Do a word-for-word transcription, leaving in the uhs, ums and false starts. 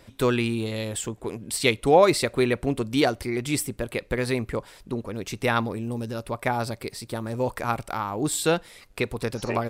titoli eh, su, sia i tuoi sia quelli appunto di altri registi, perché per esempio, dunque noi citiamo Il nome della tua casa, che si chiama Evoke Art House, che potete trovare